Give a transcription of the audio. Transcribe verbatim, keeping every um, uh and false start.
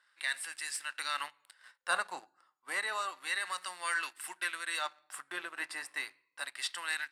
cancel చేసినట్టుగాను, తనకు వేరే వేరే మతం వాళ్ళు ఫుడ్ డెలివరీ ఫుడ్ డెలివరీ చేస్తే తనకి ఇష్టం లేనట్టు